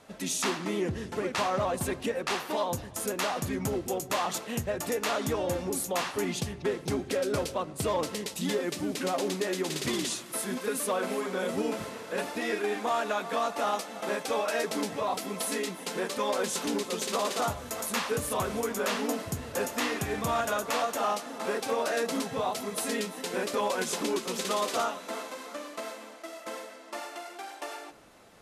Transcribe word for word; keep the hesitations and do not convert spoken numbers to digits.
Ti shumë mirë, prej paraj se ke po fam, se na dy mu po bashk, e dina jo mus ma frish, bek nuk e lo pa t'zon, ti e bukra unë e jo mbish. Sytë saj muj me hup, e tiri mala gata, me to e du pa funcin, me to e shkut është nata. Sytë saj muj me hup, e tiri mala gata, me to e du pa funcin, me to e shkut është nata.